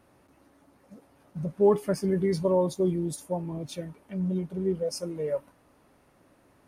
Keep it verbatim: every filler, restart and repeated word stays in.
The port facilities were also used for merchant and military vessel layup.